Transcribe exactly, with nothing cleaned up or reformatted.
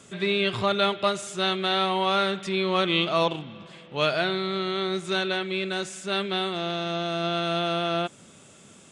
الذي خلق السماوات والأرض وأنزل من السماء